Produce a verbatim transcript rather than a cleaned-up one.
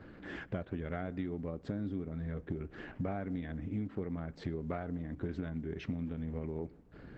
Tehát, hogy a rádióban cenzúra nélkül bármilyen információ, bármilyen közlendő és mondani való